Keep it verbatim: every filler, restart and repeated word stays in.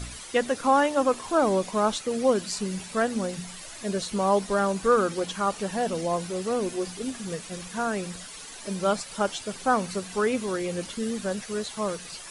Yet the cawing of a crow across the woods seemed friendly, and a small brown bird which hopped ahead along the road was intimate and kind, and thus touched the founts of bravery in the two venturous hearts.